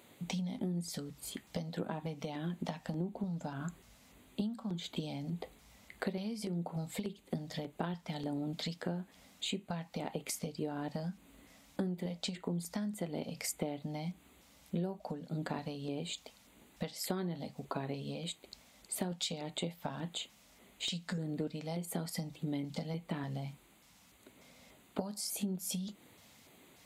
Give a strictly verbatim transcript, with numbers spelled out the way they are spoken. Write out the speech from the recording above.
tine însuți pentru a vedea dacă nu cumva, inconștient, creezi un conflict între partea lăuntrică și partea exterioară, între circumstanțele externe, locul în care ești, persoanele cu care ești sau ceea ce faci și gândurile sau sentimentele tale. Poți simți